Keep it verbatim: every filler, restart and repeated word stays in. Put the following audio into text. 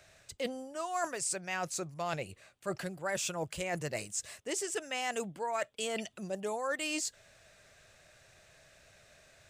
enormous amounts of money for congressional candidates. This is a man who brought in minorities